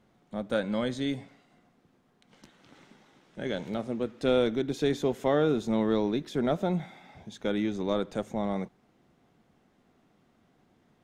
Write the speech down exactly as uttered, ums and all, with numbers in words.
Not that noisy. I got nothing but uh, good to say so far. There's no real leaks or nothing. Just got to use a lot of Teflon on the